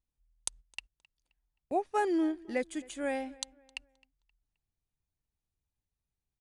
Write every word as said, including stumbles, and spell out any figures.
Woƒe nu le tsutsuɛ